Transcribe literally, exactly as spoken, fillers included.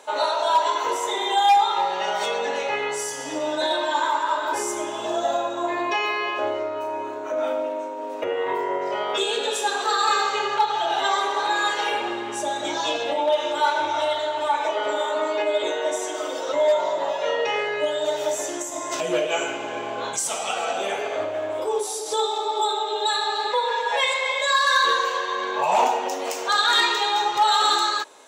Isa pa lang yan. Gusto ko nang bumenta. Oh?